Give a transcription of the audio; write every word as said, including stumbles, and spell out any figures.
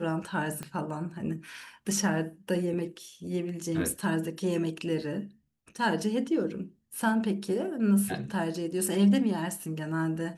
restoran tarzı falan hani dışarıda yemek yiyebileceğimiz Evet. tarzdaki yemekleri tercih ediyorum. Sen peki nasıl Yani tercih ediyorsun? Evde mi yersin genelde?